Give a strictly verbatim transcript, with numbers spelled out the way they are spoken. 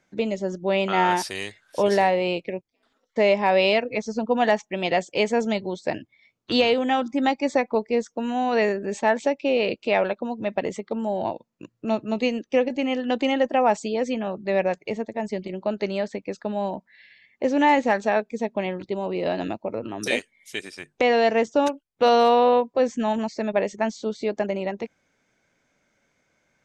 Bien, esa es Ah, buena, sí, o sí, la sí. de, creo que Se deja ver, esas son como las primeras, esas me gustan. Y hay Ujú. una última que sacó que es como de, de salsa que, que habla como, me parece como, no, no tiene, creo que tiene, no tiene letra vacía, sino de verdad, esa canción tiene un contenido, sé que es como, es una de salsa que sacó en el último video, no me acuerdo el Sí, nombre. sí, sí, sí. Pero de resto, todo, pues no, no sé, me parece tan sucio, tan denigrante.